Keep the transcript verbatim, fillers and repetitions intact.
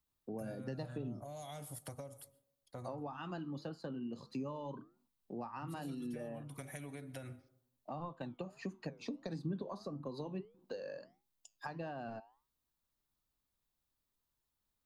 وده ده اه, فيلم. آه عارفه، افتكرته هو افتكرته. عمل مسلسل الاختيار، وعمل. مسلسل الاختيار برضو كان حلو جدا. اه كان تحفه. شوف ك- شوف كاريزمته اصلا كظابط. آه، حاجه.